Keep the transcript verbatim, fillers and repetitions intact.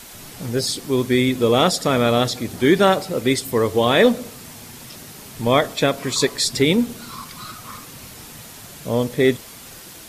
And this will be the last time I'll ask you to do that, at least for a while. Mark chapter sixteen, on page